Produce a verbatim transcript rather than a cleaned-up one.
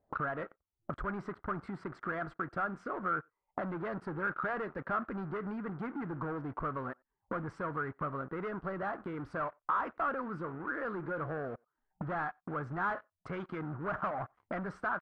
credit of twenty-six point two six grams per ton silver. And again, to their credit, the company didn't even give you the gold equivalent or the silver equivalent. They didn't play that game. So I thought it was a really good hole that was not taken well, and the stock